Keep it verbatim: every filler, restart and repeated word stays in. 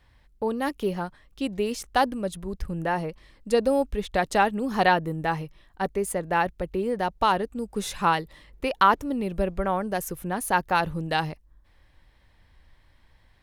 ਉਨ੍ਹਾਂ ਕਿਹਾ ਕੀ ਦੇਸ਼ ਤਦ ਮਜ਼ਬੂਤ ਹੁੰਦਾ ਹੈ, ਜਦੋਂ ਉਹ ਭ੍ਰਿਸ਼ਟਾਚਾਰ ਨੂੰ ਹਰਾ ਦਿੰਦਾ ਹੈ ਅਤੇ ਸਰਦਾਰ ਪਟੇਲ ਦਾ ਭਾਰਤ ਨੂੰ ਖੁਸ਼ਹਾਲ ਤੇ ਆਤਮਨਿਰਭਰ ਬਣਾਉਣ ਦਾ ਸੁਫ਼ਨਾ ਸਾਕਾਰ ਹੁੰਦਾ ਹੈ।